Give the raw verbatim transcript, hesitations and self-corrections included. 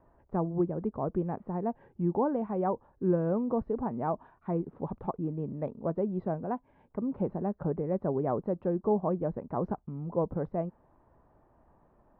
就會有啲改變啦。就係咧，如果你係有兩個小朋友係符合托兒年齡或者以上嘅咧，咁其實咧佢哋咧就會有即係最高可以有成九十五個 percent。